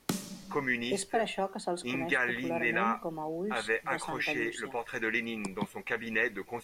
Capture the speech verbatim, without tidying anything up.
communiste, Inga Limnea avait accroché le portrait de Lénine dans son cabinet de